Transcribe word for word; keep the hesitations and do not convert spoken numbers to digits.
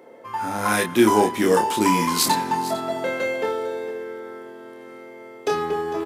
I do hope you are pleased.